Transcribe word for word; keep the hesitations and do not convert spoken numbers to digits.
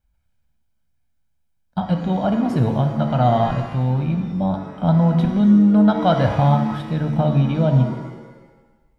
あ、えっと、ありますよ。あ、だから、えっと、今、あの、自分の中で把握している限りは、に